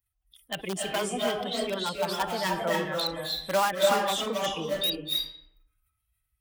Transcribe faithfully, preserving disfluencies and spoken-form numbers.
La principal vegetació en el passat eren roures, però ara són boscos de pins.